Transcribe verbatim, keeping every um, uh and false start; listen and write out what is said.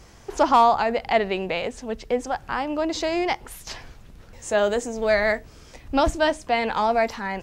Next to haul are the editing bays, which is what I'm going to show you next. So this is where most of us spend all of our time